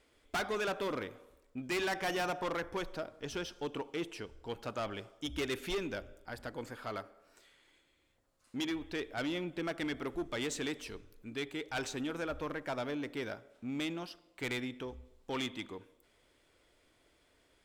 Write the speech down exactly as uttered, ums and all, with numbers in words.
Paco de la Torre, de la callada por respuesta, eso es otro hecho constatable, y que defienda a esta concejala. Mire usted, había un tema que me preocupa y es el hecho de que al señor de la Torre cada vez le queda menos crédito político.